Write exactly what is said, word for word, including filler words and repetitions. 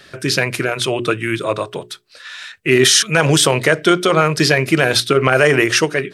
tizenkilenc óta gyűjt adatot. És nem huszonkettőtől, hanem tizenkilenctől már elég sok, egy